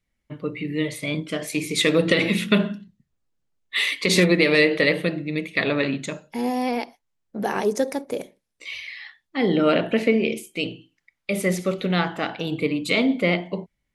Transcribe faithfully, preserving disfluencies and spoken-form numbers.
Un po' più vivere senza, sì, sì, scelgo il telefono. Cioè, scelgo di avere il telefono e di dimenticare la valigia. Eh, vai, tocca a te. Allora, preferiresti essere sfortunata e intelligente